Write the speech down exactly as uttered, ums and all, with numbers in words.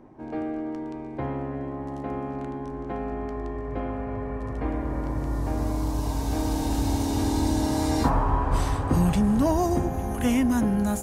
우리 노래 만났어